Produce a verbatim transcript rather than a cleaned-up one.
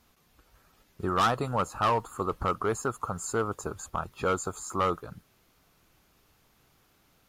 The riding was held for the Progressive Conservatives by Joseph Slogan.